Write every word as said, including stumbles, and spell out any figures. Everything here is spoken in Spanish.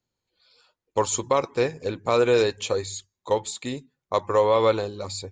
Por su parte, el padre de Chaikovski aprobaba el enlace.